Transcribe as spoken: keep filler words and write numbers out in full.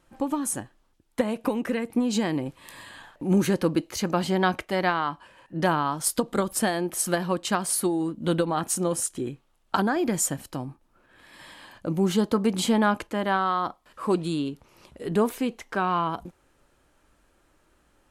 povaze té konkrétní ženy. Může to být třeba žena, která dá sto procent svého času do domácnosti a najde se v tom. Může to být žena, která chodí do fitka,